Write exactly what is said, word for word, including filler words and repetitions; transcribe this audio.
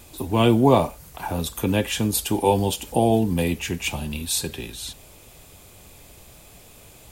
Waiwu has connections to almost all major Chinese cities.